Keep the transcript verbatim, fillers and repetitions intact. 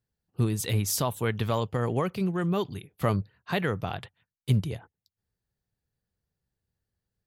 who is a software developer working remotely from Hyderabad, India.